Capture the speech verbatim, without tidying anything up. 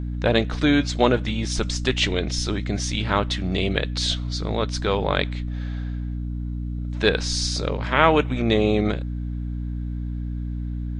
that includes one of these substituents so we can see how to name it. So let's go like this. So how would we name